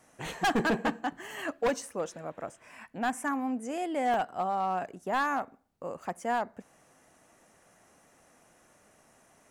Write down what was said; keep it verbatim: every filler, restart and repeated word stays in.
Очень сложный вопрос. На самом деле, я, хотя